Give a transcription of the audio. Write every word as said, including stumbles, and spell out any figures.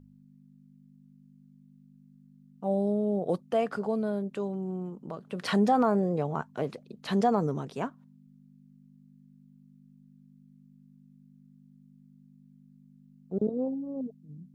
어, 어때? 그거는 좀, 막, 좀 잔잔한 영화, 아니, 잔잔한 음악이야? 오.